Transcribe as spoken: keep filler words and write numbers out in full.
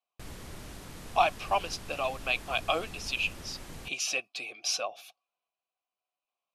I promised that I would make my own decisions, he said to himself.